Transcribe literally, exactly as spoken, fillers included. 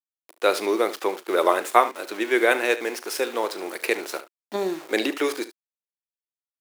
der som udgangspunkt skal være vejen frem. Altså vi vil jo gerne have, at mennesker selv når til nogle erkendelser. Mm. Men lige pludselig